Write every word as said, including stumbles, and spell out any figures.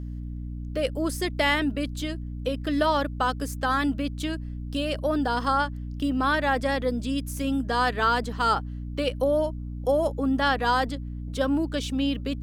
ते उस टैम बिच्च इक ल्हौर पाकिस्तान बिच्च केह् होंदा हा कि महाराजा रंजीत सिंह दा राज हा ते ओह् ओह् उं'दा राज जम्मू कश्मीर बिच्च